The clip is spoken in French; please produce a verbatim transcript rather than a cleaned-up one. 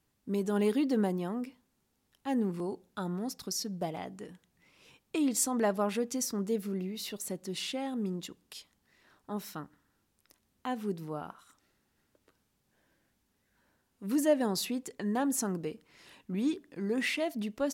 Mais dans les rues de Manyang, à nouveau, un monstre se balade. Et il semble avoir jeté son dévolu sur cette chère Minjuk. Enfin, à vous de voir. Vous avez ensuite Nam Sang-bae, lui, le chef du poste